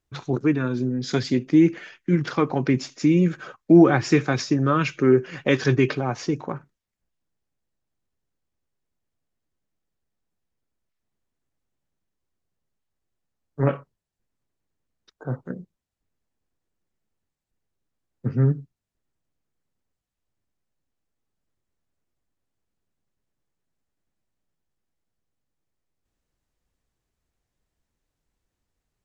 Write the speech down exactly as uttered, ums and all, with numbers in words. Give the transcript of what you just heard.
trouver dans une société ultra compétitive où assez facilement je peux être déclassé, quoi. Ouais, tout à fait. Mhm.